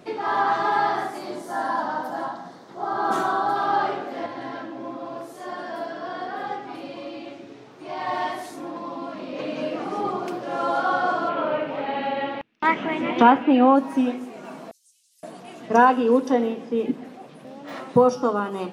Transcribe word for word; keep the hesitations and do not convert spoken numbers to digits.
Časni oci, dragi učenici, poštovane